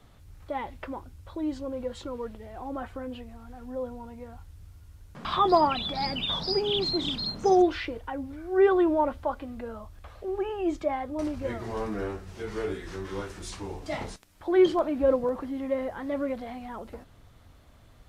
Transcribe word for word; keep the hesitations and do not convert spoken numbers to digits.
Dad, come on. Please let me go snowboard today. All my friends are going. I really want to go. Come on, Dad. Please. This is bullshit. I really want to fucking go. Please, Dad, let me go. Hey, come on, man. Get ready. You're going to be late for school. Dad, please let me go to work with you today. I never get to hang out with you.